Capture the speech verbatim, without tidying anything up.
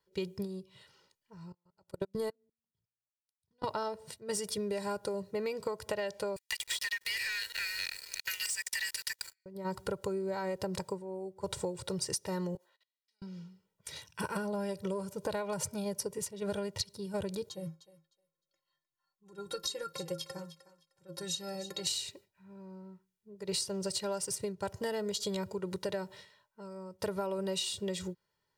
pět dní a, a podobně. No a mezi tím běhá to miminko, které to teď už teda běhá a Eliza, které to tak nějak propojuje a je tam takovou kotvou v tom systému. Hmm. A Álo, jak dlouho to teda vlastně je, co ty seš v roli třetího rodiče? Budou to tři roky teďka, protože když, když jsem začala se svým partnerem, ještě nějakou dobu teda trvalo, než, než